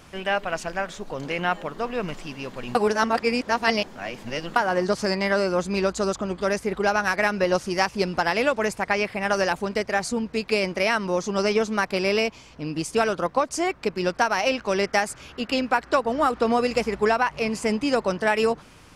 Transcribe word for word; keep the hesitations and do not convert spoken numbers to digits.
para saldar su condena por doble homicidio por del doce de enero de dos mil ocho, dos conductores circulaban a gran velocidad y en paralelo por esta calle Genaro de la Fuente tras un pique entre ambos. Uno de ellos, Makelele, embistió al otro coche que pilotaba el Coletas y que impactó con un automóvil que circulaba en sentido contrario